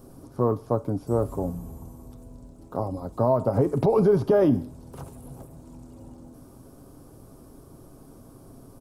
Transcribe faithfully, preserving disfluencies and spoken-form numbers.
Full fucking circle. Oh my god, I hate the buttons of this game!